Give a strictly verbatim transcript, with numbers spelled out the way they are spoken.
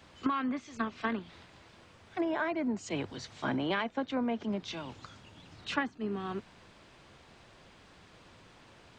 Mom, this is not funny. Honey, I didn't say it was funny. I thought you were making a joke. Trust me, Mom.